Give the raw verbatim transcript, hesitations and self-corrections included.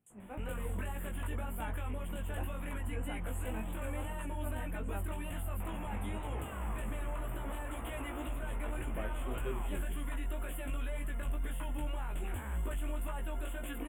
Бля, хочу тебя, сука, можешь начать во время тик-тик. Что меня, мы узнаем, как быстро уедешь в ту могилу. Пять миллионов на моей руке, не буду врать, говорю прямо. Я хочу видеть только семь нулей, тогда подпишу бумагу. Почему твоя тёлка шепчет